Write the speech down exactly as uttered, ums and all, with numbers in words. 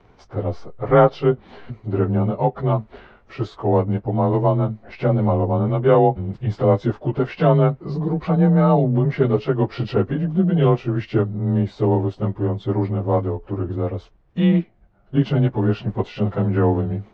teraz raczy, drewniane okna, wszystko ładnie pomalowane, ściany malowane na biało, instalacje wkute w ścianę. Z grubsza nie miałbym się do czego przyczepić, gdyby nie oczywiście miejscowo występujące różne wady, o których zaraz, i liczenie powierzchni pod ściankami działowymi.